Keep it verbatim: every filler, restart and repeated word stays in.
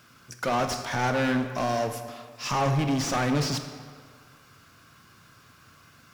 God's pattern of how he designed us is